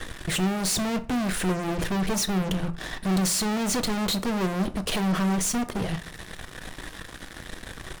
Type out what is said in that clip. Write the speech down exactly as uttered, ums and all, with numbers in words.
A few small bee flew in through his window, and as soon as it entered the room it became hyacinthia.